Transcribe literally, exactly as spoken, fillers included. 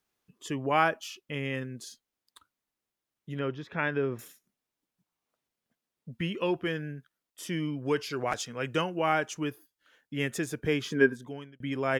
to watch and, you know, just kind of be open to what you're watching. Like, don't watch with the anticipation that it's going to be like